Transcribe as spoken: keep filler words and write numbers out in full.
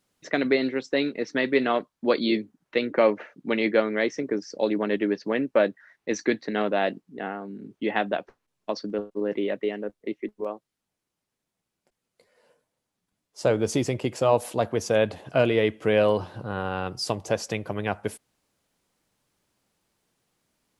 it's going to be interesting. It's maybe not what you think of when you're going racing, because all you want to do is win, but it's good to know that um, you have that possibility at the end of if you do well. So the season kicks off, like we said, early April, uh, some testing coming up before